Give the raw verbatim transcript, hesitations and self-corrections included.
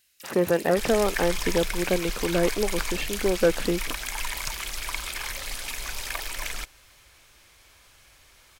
für sein älterer und einziger Bruder Nikolai im russischen Bürgerkrieg.